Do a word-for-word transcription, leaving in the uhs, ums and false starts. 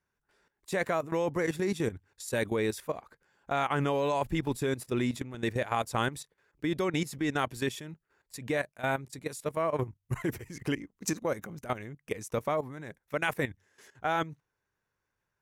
Check out the Royal British Legion. Segue as fuck. Uh, I know a lot of people turn to the Legion when they've hit hard times, but you don't need to be in that position to get um to get stuff out of them, right? Basically, which is what it comes down to, getting stuff out of them, innit? For nothing. Um,